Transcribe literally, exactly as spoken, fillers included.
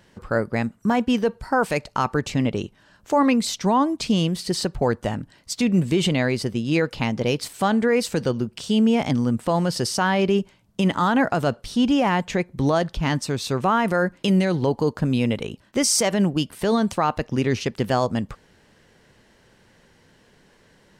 program might be the perfect opportunity. Forming strong teams to support them, Student Visionaries of the Year candidates fundraise for the Leukemia and Lymphoma Society in honor of a pediatric blood cancer survivor in their local community. This seven-week philanthropic leadership development